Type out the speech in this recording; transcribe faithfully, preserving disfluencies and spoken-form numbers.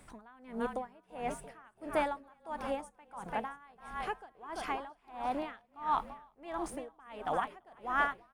ของเราเนี่ยมีตัวให้เทสค่ะคุณเจลองรับตัวเทสไปก่อนก็ได้ถ้าเกิดว่าใช้แล้วแพ้เนี่ยก็ไม่ต้องซื้อไปแต่ว่าถ้าเกิดว่า